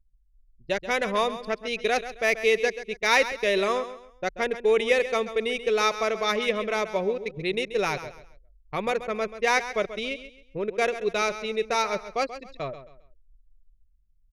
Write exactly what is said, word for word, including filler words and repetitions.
जखन हम क्षतिग्रस्त पैकेजक शिकायत कयलहुँ तखन कोरियर कंपनीक लापरवाही हमरा बहुत घृणित लागल। हमर समस्याक प्रति हुनकर उदासीनता स्पष्ट छल।